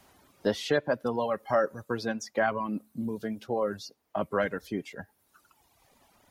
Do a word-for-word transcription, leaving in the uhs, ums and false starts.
The ship at the lower part represents Gabon moving towards a brighter future.